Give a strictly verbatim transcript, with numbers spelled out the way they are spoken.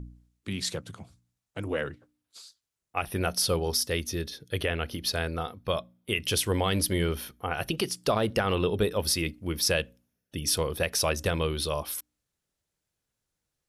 be skeptical and wary. I think that's so well stated. Again, I keep saying that, but it just reminds me of, I think it's died down a little bit. Obviously, we've said these sort of exercise demos are